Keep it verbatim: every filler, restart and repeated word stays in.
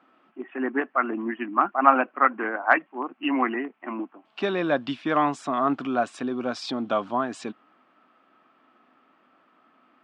est célébré par les musulmans pendant la période de Hajj pour immoler un mouton. Quelle est la différence entre la célébration d'avant et celle